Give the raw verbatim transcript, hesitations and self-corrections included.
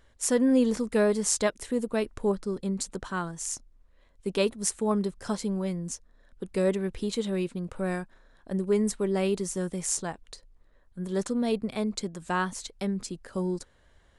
Suddenly little Gerda stepped through the great portal into the palace. The gate was formed of cutting winds, but Gerda repeated her evening prayer, and the winds were laid as though they slept, and the little maiden entered the vast, empty, cold